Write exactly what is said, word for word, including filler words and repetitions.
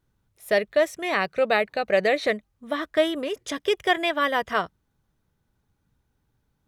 Circus में Acrobat का प्रदर्शन वाकई में चकित करने वाला था!